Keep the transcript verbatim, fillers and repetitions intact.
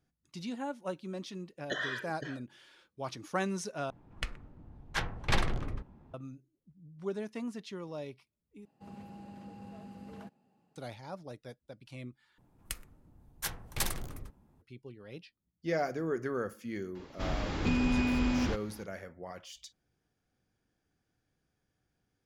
Did you have, like you mentioned, uh, there's that, and then watching Friends. Uh, um, were there things that you're like, that I have, like that, that became people your age? Yeah, there were, there were a few uh, shows that I have watched